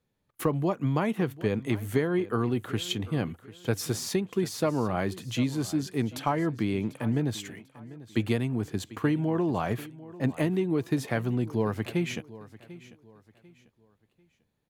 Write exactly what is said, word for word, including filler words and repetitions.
from what might have been a very early Christian hymn that succinctly summarized Jesus' entire being and ministry, beginning with his premortal life and ending with his heavenly glorification.